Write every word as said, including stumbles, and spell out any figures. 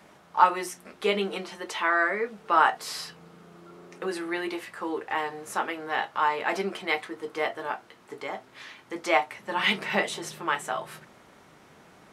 I was getting into the tarot, but it was really difficult and something that I, I didn't connect with the deck that I, the deck, the deck that I had purchased for myself.